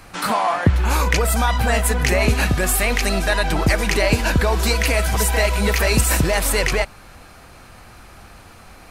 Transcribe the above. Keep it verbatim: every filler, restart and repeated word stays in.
Card. What's my plan today? The same thing that I do every day. Go get cash, put a stack in your face. Laugh, sit back.